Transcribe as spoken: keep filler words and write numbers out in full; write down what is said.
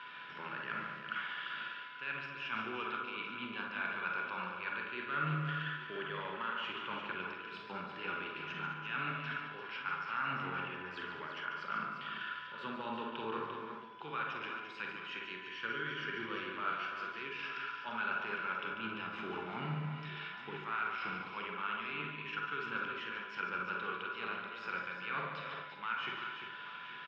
legyen. Természetesen volt, aki mindent elkövetett annak érdekében, hogy a másik tankerületi központ délbékésben legyen, Orcsházán vagy Mezőkovácsházán. Azonban doktor Kovács József országgyűlési képviselő és a gyulai városvezetés amellett érvel több minden fórumon, hogy városunk hagyományai és a köznevelési rendszerben betöltött jelentős szerepe miatt a másik